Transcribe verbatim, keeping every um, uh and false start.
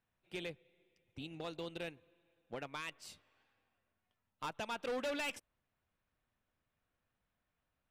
केले. तीन बॉल दोन रन. What a match. आता मात्र उडवला.